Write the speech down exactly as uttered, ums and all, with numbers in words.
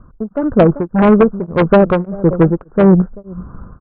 In some places, no written or verbal message was exchanged.